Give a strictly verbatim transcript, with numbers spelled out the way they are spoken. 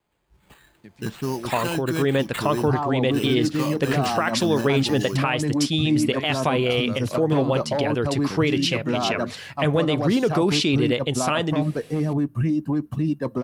Concord Agreement. The Concord Agreement is the contractual arrangement that ties the teams, the F I A, and Formula One together to create a championship. And when they renegotiated it and signed the new...